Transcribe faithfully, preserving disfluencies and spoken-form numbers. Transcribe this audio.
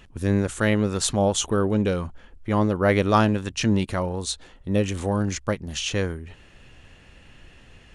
Within the frame of the small square window, beyond the ragged line of the chimney cowls, an edge of orange brightness showed.